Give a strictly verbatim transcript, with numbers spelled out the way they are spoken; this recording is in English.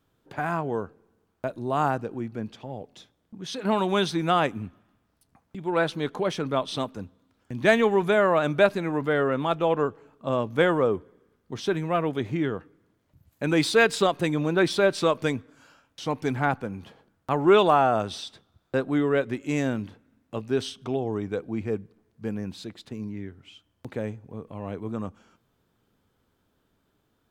power, that lie that we've been taught. We're sitting here on a Wednesday night, and people ask me a question about something. And Daniel Rivera and Bethany Rivera and my daughter uh, Vero were sitting right over here. And they said something, and when they said something, something happened. I realized that we were at the end of this glory that we had been in sixteen years. Okay, well, all right, we're going to